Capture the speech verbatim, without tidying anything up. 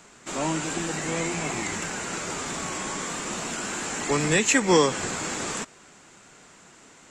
Daha öncesinde bir dolabım var. Bu ne ki bu?